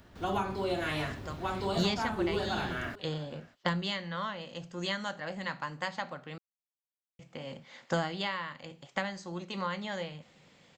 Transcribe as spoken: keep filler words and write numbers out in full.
Y ella por ahí, eh, también, ¿no? Estudiando a través de una pantalla por primera vez, este, todavía estaba en su último año de,